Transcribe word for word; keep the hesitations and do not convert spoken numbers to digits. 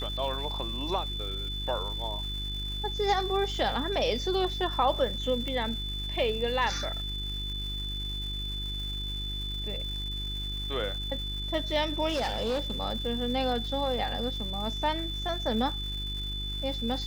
选到了什么很烂的本儿吗？他之前不是选了，他每一次都是好本之后必然配一个烂本儿。对。对。他他之前不是演了一个什么，就是那个之后演了个什么三三什么，那个什么